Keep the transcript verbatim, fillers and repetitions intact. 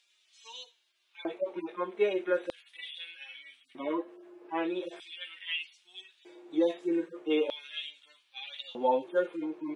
So I compare A plus reputation and any affiliate with any school. Yes, you need to pay online, you can buy a voucher.